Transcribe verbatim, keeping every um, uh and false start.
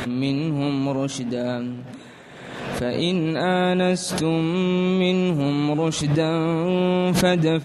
منهم رشدا فإن آنستم منهم رشدا فادفعوا